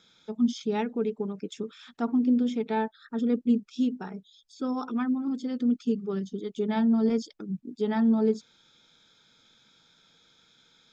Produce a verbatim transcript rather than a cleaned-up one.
যখন শেয়ার করি কোনো কিছু, তখন কিন্তু সেটা আসলে বৃদ্ধি পায়। সো আমার মনে হচ্ছে যে তুমি ঠিক বলেছো যে জেনারেল নলেজ জেনারেল নলেজ